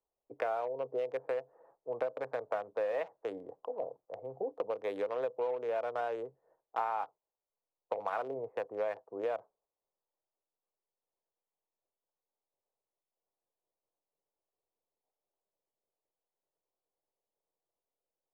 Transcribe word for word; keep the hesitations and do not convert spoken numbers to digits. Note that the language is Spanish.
cada uno tiene que ser un representante de este, y es como, es injusto, porque yo no le puedo obligar a nadie a tomar la iniciativa de estudiar.